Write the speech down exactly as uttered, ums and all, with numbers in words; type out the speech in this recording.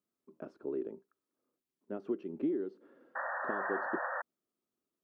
escalating. Now switching gears, conflicts